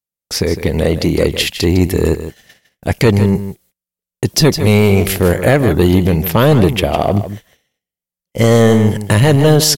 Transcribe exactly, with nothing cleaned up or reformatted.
and A D H D that I couldn't, it took me forever to even find a job. And I had no